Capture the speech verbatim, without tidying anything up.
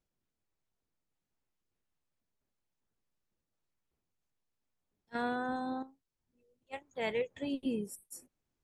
Union territories.